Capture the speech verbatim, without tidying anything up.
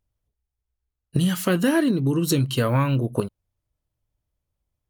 Ni afadhali niburuze mkia wangu kwenye